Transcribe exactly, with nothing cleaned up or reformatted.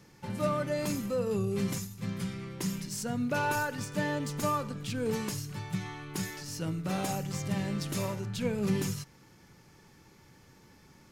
Voting booth to somebody stands for the truth. To somebody stands for the truth.